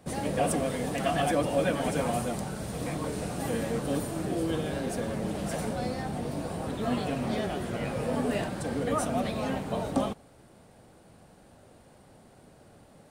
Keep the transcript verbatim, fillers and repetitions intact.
假設我哋係假設我我都係我即係話啫。誒個杯咧，其實有冇意思？熱㗎嘛，就要你心。